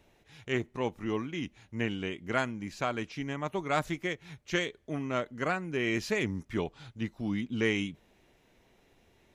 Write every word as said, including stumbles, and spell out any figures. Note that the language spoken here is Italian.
E proprio lì, nelle grandi sale cinematografiche, c'è un grande esempio di cui lei